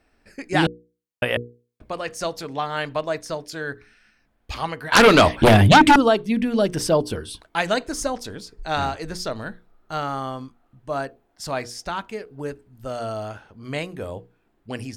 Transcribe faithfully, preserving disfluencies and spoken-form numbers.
yeah. yeah. Bud Light Seltzer Lime, Bud Light Seltzer Pomegranate. I don't know. Yeah, you do like you do like the seltzers. I like the seltzers uh, in the summer, um, but so I stock it with the mango when he's